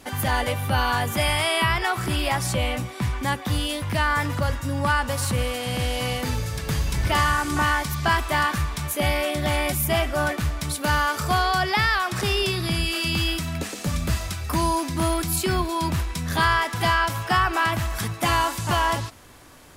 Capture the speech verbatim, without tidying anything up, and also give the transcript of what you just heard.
הצלפה זה אנוכי השם, נכיר כאן כל תנועה בשם. קמץ פתח צרס עגול, שבח עולם חיריק, קובוץ שורוק, חטף קמץ, חטף פתח